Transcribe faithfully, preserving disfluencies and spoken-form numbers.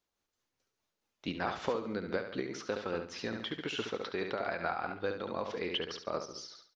Die nachfolgenden Weblinks referenzieren typische Vertreter einer Anwendung auf Ajax-Basis.